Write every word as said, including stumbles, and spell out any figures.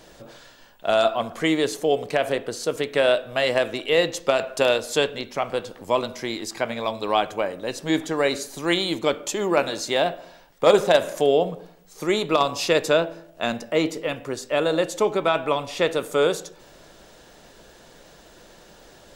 Uh, on previous form, Cafe Pacifica may have the edge, but uh, certainly Trumpet Voluntary is coming along the right way. Let's move to race three. You've got two runners here. Both have form, three Blanchetta and eight Empress Ella. Let's talk about Blanchetta first.